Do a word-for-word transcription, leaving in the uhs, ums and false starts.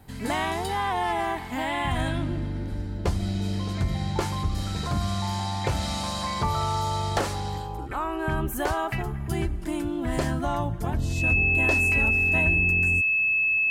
Long arms of a weeping willow brush against your face.